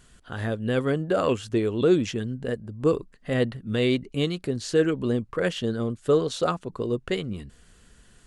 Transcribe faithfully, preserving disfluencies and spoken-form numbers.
I have never indulged the illusion that the book had made any considerable impression on philosophical opinion.